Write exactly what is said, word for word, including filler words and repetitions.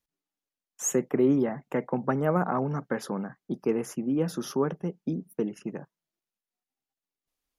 Se creía que acompañaba a una persona y que decidía su suerte y felicidad.